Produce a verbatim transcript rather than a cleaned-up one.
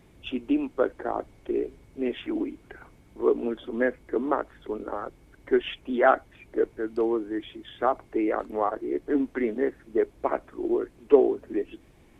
și din păcate ne și uită. Vă mulțumesc că m-ați sunat, că știați că pe douăzeci și șapte ianuarie împlinesc de patru ori douăzeci